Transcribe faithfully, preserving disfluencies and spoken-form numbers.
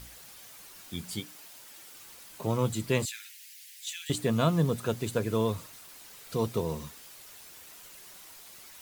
いち、この自転車、修理して何年も使ってきたけど、とうとう、